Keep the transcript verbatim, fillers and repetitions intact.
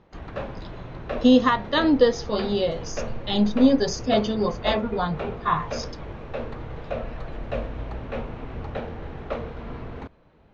He had done this for years and knew the schedule of everyone who passed.